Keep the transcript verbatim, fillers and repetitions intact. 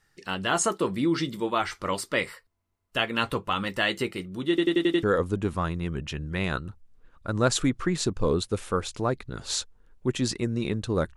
a dá sa to využiť vo váš prospech. Tak na to pamätajte, keď budete of the divine image in man, unless we presuppose the first likeness, which is in the intellect.